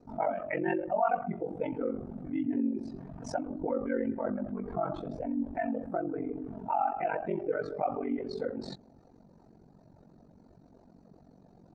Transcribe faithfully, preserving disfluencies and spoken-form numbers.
All right, and then a lot of people think of vegans as some who are very environmentally conscious and animal friendly, uh, and I think there is probably a certain